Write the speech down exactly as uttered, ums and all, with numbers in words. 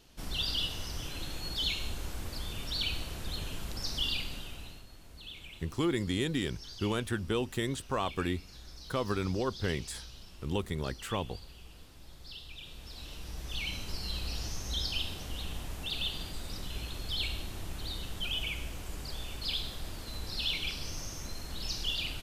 including the Indian who entered Bill King's property covered in war paint and looking like trouble.